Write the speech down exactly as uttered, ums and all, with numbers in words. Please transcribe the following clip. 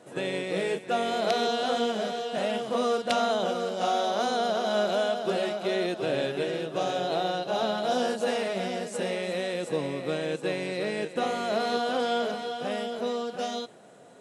देता है खुदा आपके दरवाज़े से खूब देता